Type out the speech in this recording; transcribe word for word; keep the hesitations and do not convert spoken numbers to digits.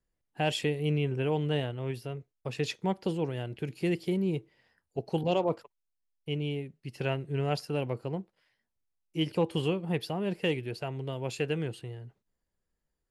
Her şey en iyileri onda yani. O yüzden başa çıkmak da zor yani. Türkiye'deki en iyi okullara bakalım. En iyi bitiren üniversitelere bakalım. İlk otuzu hepsi Amerika'ya gidiyor. Sen buna baş edemiyorsun yani.